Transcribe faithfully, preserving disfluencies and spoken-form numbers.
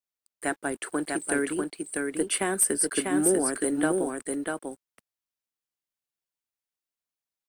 that by twenty thirty, the chances could more than double.